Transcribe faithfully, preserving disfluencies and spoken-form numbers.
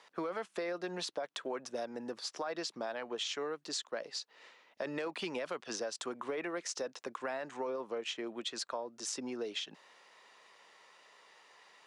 Whoever failed in respect towards them in the slightest manner was sure of disgrace, and no king ever possessed to a greater extent the grand royal virtue which is called dissimulation.